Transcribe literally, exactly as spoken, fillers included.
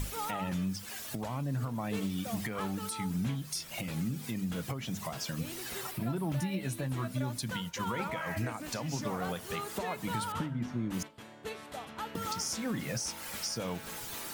and Ron and Hermione go to meet him in the potions classroom. Little D is then revealed to be Draco, not Dumbledore like they thought, because previously it was to Sirius. So